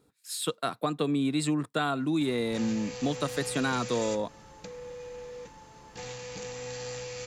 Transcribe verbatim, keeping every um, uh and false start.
So a quanto mi risulta lui è, mhmm, molto affezionato